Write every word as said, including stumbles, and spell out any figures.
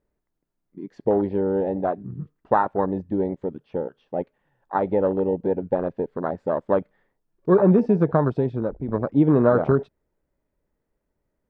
exposure and that mm-hmm. platform is doing for the church. Like, I get a little bit of benefit for myself. Like, well, and this is a conversation that people, even in our yeah. church,